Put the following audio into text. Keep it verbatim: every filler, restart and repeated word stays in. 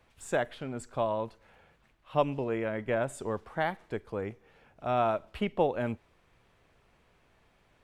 section is called, humbly, I guess, or practically, uh, people and